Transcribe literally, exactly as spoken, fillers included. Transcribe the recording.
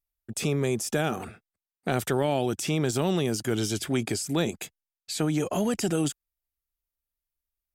her teammates down. After all, a team is only as good as its weakest link, so you owe it to those